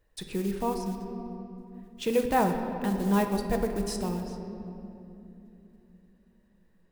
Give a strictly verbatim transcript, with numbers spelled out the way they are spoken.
Securely fastened. She looked out, and the night was peppered with stars.